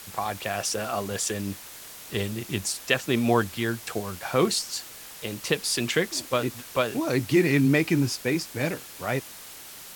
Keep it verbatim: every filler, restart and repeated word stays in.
podcast a, a listen. And it's definitely more geared toward hosts and tips and tricks, but, it, but well, again, in making the space better, right?